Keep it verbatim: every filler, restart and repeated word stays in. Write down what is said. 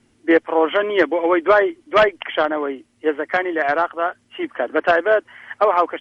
بێپڕۆژە نییە بۆ ئەوەی دوای دوای کشانەوەی هێزەکانی لە عێراقدا چی بکات بەتایبەت ئەو هاوکە